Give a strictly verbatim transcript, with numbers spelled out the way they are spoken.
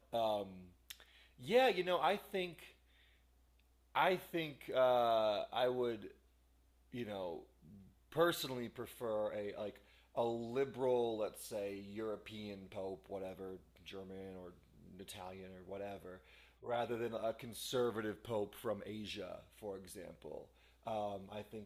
Um, yeah, you know, I think, I think uh, I would, you know, personally prefer a like a liberal, let's say European Pope, whatever, German or Italian or whatever, rather than a conservative Pope from Asia, for example. Um, I think